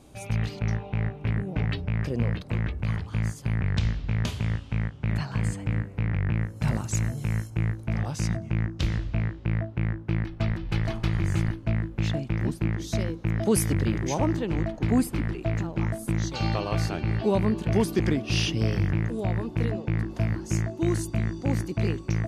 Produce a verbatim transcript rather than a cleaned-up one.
Trenutku. Talasanje. Talasanje. Talasanje. Talasanje. Pusti priču. U ovom trenutku. Pusti priču. Talasanje. U ovom trenutku. Pusti priču. U ovom trenutku. Pusti. Pusti priču.